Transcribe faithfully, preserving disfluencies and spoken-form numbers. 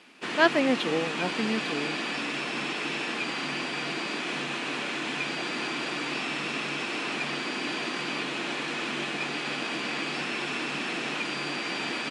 Nothing at all, nothing at all.